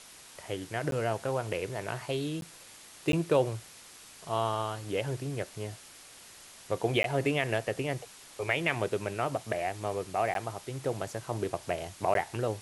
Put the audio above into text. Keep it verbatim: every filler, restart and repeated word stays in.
thì nó đưa ra một cái quan điểm là nó thấy tiếng Trung uh, dễ hơn tiếng Nhật nha, và cũng dễ hơn tiếng Anh nữa. Tại tiếng Anh mười mấy năm rồi tụi mình nói bập bẹ, mà mình bảo đảm mà học tiếng Trung mà sẽ không bị bập bẹ, bảo đảm luôn.